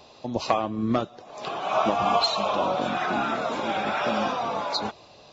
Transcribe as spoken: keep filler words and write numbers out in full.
محمد اللهم صل على محمد.